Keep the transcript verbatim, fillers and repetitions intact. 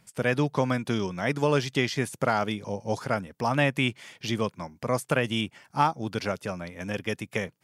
V stredu komentujú najdôležitejšie správy o ochrane planéty, životnom prostredí a udržateľnej energetike.